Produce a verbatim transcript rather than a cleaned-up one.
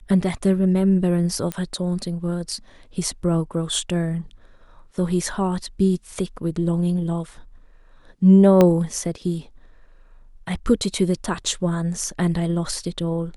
And at the remembrance of her taunting words, his brow grows stern, though his heart beat thick with longing love. "No," said he, "I put it to the touch once, and I lost it all.